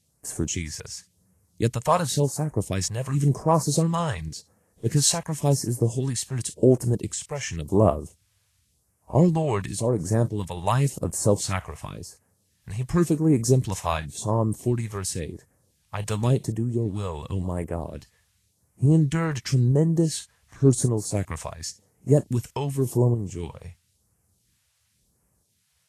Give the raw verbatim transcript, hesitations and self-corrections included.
for Jesus. Yet the thought of self-sacrifice never even crosses our minds, because sacrifice is the Holy Spirit's ultimate expression of love. Our Lord is our example of a life of self-sacrifice, and he perfectly exemplified Psalm forty verse eight, "I delight to do your will, O my God." He endured tremendous personal sacrifice, yet with overflowing joy.